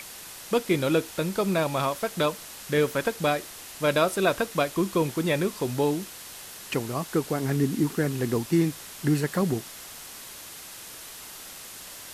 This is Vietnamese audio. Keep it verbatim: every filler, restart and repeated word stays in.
Bất kỳ nỗ lực tấn công nào mà họ phát động đều phải thất bại, và đó sẽ là thất bại cuối cùng của nhà nước khủng bố. Trong đó, cơ quan an ninh Ukraine lần đầu tiên đưa ra cáo buộc